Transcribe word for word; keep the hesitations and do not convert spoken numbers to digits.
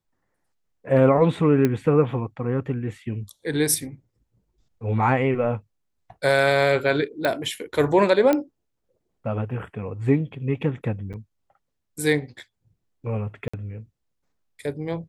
آه، العنصر اللي بيستخدم في بطاريات الليثيوم. الليثيوم. ومعاه ايه بقى؟ آه غالي... لا مش ف... كربون غالبا. طب هدي اختيارات: زنك، نيكل، كادميوم. زنك. غلط، كادميوم. كادميوم.